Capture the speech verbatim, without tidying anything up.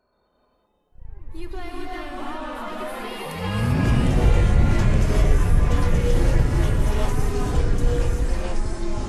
You play with that ball.